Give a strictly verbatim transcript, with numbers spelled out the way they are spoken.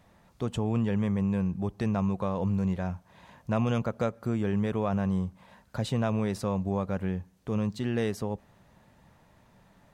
또 좋은 열매 맺는 못된 나무가 없느니라. 나무는 각각 그 열매로 아나니 가시나무에서 무화과를 또는 찔레에서